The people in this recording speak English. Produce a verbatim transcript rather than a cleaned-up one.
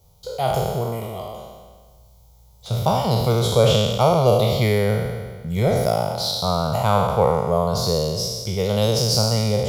after coordinating all. So finally, for this question, I would love to hear your thoughts on how important wellness is, because I know this is something you have